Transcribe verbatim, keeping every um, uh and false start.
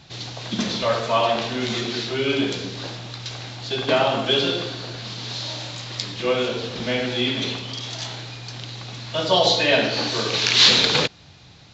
You can start filing through and get your food and sit down and visit. Enjoy the remainder of the evening. Let's all stand for